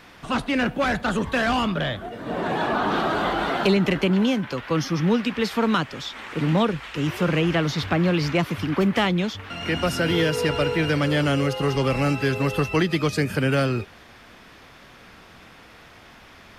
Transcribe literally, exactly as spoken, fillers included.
¿Qué tiene puestas usted, hombre? El entretenimiento, con sus múltiples formatos, el humor que hizo reír a los españoles de hace cincuenta años... ¿Qué pasaría si a partir de mañana nuestros gobernantes, nuestros políticos en general...